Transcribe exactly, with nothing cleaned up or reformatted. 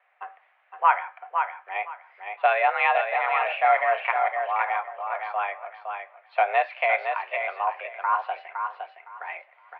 Logout, logout, right? right? So the only other so thing I want to show here is kind of what the logout looks like. Looks like. So in this case, in this I case, did the multi-processing, processing, right? right?